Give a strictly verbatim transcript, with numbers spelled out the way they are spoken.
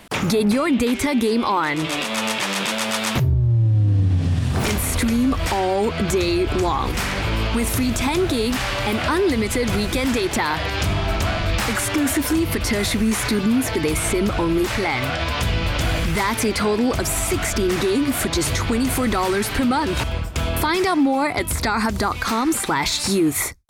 Get your data game on and stream all day long with free ten gig and unlimited weekend data. Exclusively for tertiary students with a SIM-only plan. That's a total of sixteen gig for just twenty-four dollars per month. Find out more at starhub dot com slash youth.